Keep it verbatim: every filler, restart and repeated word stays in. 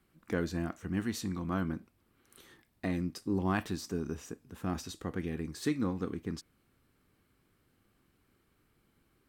goes out from every single moment, and light is the, the, the fastest propagating signal that we can